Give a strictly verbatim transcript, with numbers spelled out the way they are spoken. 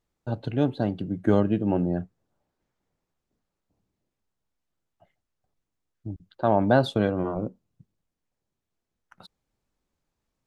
Hatırlıyorum sanki bir gördüydüm onu ya. Hı. Tamam ben soruyorum abi.